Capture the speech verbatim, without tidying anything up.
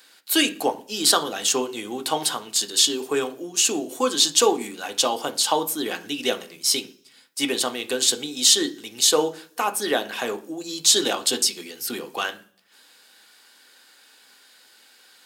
最广义上的来说，女巫通常指的是会用巫术或者是咒语来召唤超自然力量的女性，基本上面跟神秘仪式、灵修、大自然还有巫医治疗这几个元素有关。